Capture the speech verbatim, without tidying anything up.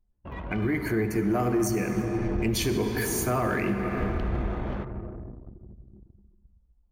and recreated l'Arlésienne in Chibok, Sari.